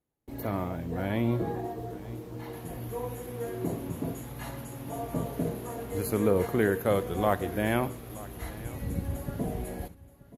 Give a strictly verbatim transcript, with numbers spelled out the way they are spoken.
Time, man. Just a little clear coat to lock it down.